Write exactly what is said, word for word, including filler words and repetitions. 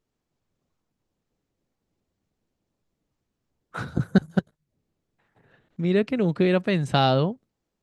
Mira que nunca hubiera pensado.